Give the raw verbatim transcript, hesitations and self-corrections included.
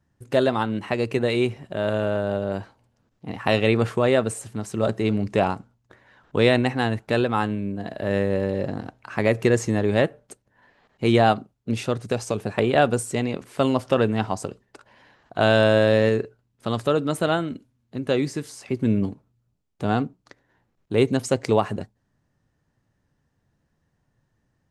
نتكلم عن حاجة كده ايه آه يعني حاجة غريبة شوية، بس في نفس الوقت ايه ممتعة. وهي ان احنا هنتكلم عن آه حاجات كده، سيناريوهات. هي مش شرط تحصل في الحقيقة، بس يعني فلنفترض ان هي حصلت. آه فلنفترض مثلا انت يا يوسف صحيت من النوم. تمام. لقيت نفسك لوحدك.